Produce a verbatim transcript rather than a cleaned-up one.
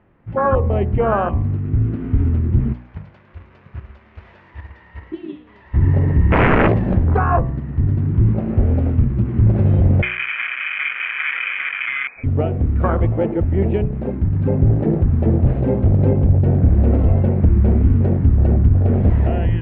Oh my god! Go! Run, karmic retribution.